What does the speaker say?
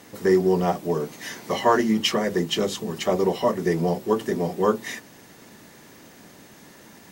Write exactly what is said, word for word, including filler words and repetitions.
they will not work. The harder you try, they just won't. Try a little harder, they won't work, they won't work.